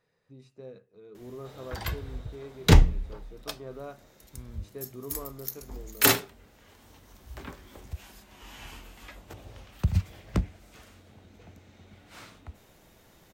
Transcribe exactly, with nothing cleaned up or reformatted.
işte e, uğruna savaştığı ülkeye geçmeye çalışıyordum ya da hmm. işte durumu anlatırdım onlara.